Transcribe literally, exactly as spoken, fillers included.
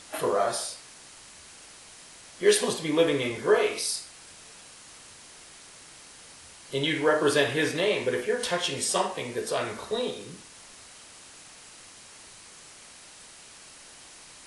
for us. You're supposed to be living in grace. And you'd represent his name. But if you're touching something that's unclean,